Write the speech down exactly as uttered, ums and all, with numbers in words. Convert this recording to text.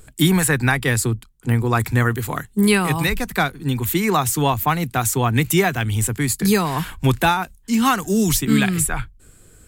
ihmiset näkee sut niin kuin like never before. Että ne, ketkä niin kuin fiilaa sua, fanittaa sua, ne tietää, mihin sä pystyt. Mutta tää ihan uusi mm. yleisö,